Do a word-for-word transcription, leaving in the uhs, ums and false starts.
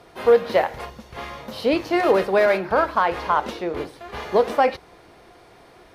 Bridget. She too is wearing her high top shoes. Looks like